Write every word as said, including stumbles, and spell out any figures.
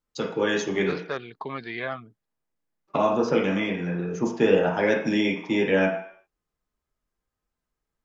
مسلسل كويس وكده. مسلسل كوميدي جامد. اه مسلسل جميل، شفت حاجات ليه كتير يعني.